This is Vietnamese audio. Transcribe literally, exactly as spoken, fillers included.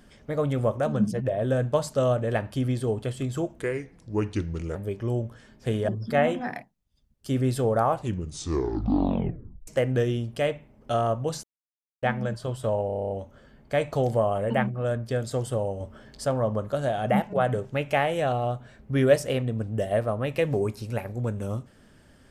Mấy con nhân vật đó mình sẽ để lên poster để làm key visual cho xuyên suốt cái quá trình mình làm việc luôn. Thì cái key visual đó thì mình sẽ standee cái uh, post đăng lên social, cái cover để đăng lên trên social, xong rồi mình có thể adapt qua được mấy cái uh, vê ét em thì mình để vào mấy cái buổi triển lãm của mình nữa.